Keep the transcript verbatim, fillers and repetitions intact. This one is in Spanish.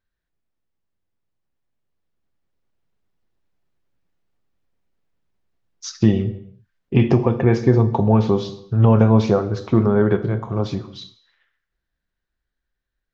Sí. ¿Y tú cuál crees que son como esos no negociables que uno debería tener con los hijos?